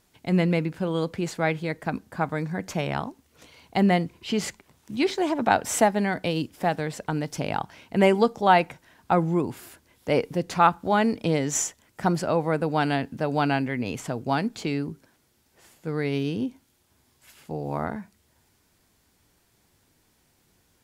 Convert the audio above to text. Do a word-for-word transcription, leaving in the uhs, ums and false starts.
and then maybe put a little piece right here com covering her tail. And then she's usually have about seven or eight feathers on the tail, and they look like a roof. They, the top one is comes over the one uh, the one underneath. So one, two, three, four,